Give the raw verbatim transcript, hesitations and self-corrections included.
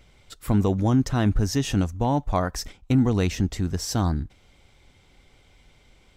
from the one-time position of ballparks in relation to the Sun.